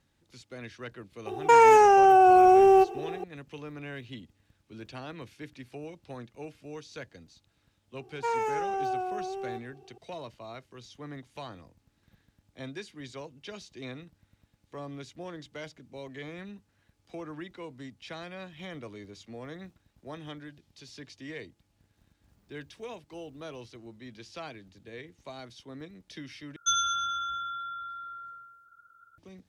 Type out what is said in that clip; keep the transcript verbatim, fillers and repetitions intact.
The Spanish record for the one hundred meter butterfly this morning in a preliminary heat with a time of fifty-four point oh four seconds. Lopez Zubero is the first Spaniard to qualify for a swimming final. And this result just in from this morning's basketball game. Puerto Rico beat China handily this morning, one hundred to sixty-eight. There are twelve gold medals that will be decided today, five swimming, two shooting.